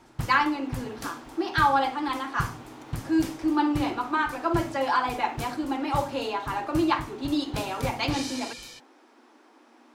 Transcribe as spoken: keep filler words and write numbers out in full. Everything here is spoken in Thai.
ได้เงินคืนค่ะไม่เอาอะไรทั้งนั้นนะคะคือคือมันเหนื่อยมากๆแล้วก็มาเจออะไรแบบนี้คือมันไม่โอเคอะค่ะแล้วก็ไม่อยากอยู่ที่นี่อีกแล้วอยากได้เงินคืนอยาก